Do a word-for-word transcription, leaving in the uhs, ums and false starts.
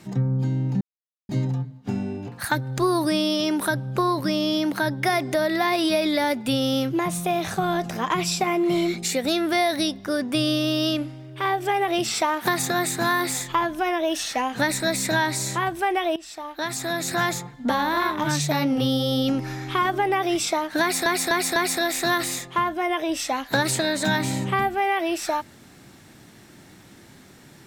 חג פורים, חג פורים, חג גדול לילדים. מסכות, רעשנים, שירים וריקודים. אבן הרישה, רש רש רש, אבן הרישה, רש רש רש, אבן הרישה, רש רש רש, ברעשנים. אבן הרישה, רש רש רש רש רש רש, אבן הרישה, רש רש רש, אבן הרישה.